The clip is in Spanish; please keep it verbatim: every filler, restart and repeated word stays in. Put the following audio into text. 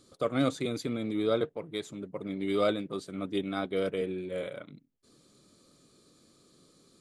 los torneos siguen siendo individuales porque es un deporte individual, entonces no tiene nada que ver el, eh,